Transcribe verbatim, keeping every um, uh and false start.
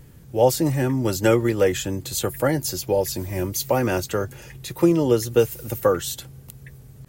Walsingham was no relation to Sir Francis Walsingham, Spymaster to Queen Elizabeth the First.